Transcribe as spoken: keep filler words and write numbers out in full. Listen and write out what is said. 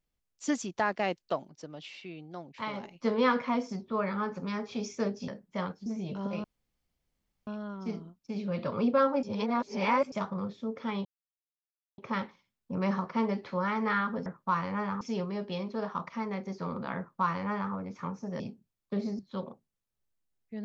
自己大概懂怎么去弄出来，哎，怎么样开始做，然后怎么样去设计，这样自己会，嗯，自自己会懂。我一般会简单谁在小红书看一看有没有好看的图案啊，或者耳环啊，然后是有没有别人做的好看的这种的耳环啊，然后我就尝试着就是做。